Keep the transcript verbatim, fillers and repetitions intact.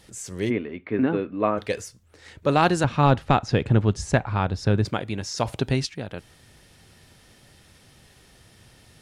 It's really, because no. the lard gets... But lard is a hard fat, so it kind of would set harder. So this might have been a softer pastry. I don't